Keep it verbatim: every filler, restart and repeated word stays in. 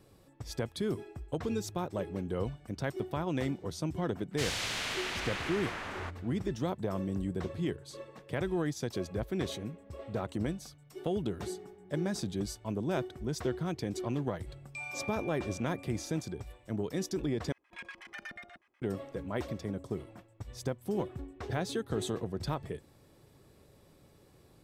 Step two. Open the Spotlight window and type the file name or some part of it there. Step three. Read the drop-down menu that appears. Categories such as Definition, Documents, Folders, and Messages on the left list their contents on the right. Spotlight is not case-sensitive and will instantly attempt that might contain a clue. Step four. Pass your cursor over Top Hit.